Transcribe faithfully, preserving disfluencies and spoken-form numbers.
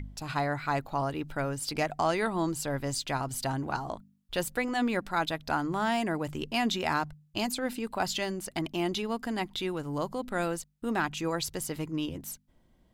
to hire high-quality pros to get all your home service jobs done well. Just bring them your project online or with the Angie app, answer a few questions, and Angie will connect you with local pros who match your specific needs.